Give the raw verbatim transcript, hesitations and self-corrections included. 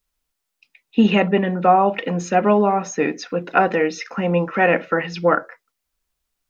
He had been involved in several lawsuits with others claiming credit for his work.